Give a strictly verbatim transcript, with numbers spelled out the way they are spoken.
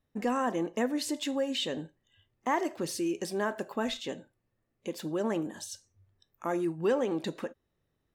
God in every situation, adequacy is not the question. It's willingness. Are you willing to put